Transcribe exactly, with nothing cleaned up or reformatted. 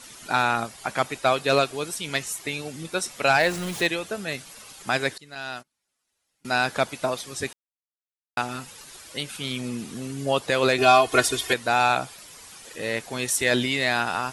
a, a capital de Alagoas, assim, mas tem muitas praias no interior também. Mas aqui na, na capital, se você quer, enfim, um, um hotel legal para se hospedar, é, conhecer ali, né, a,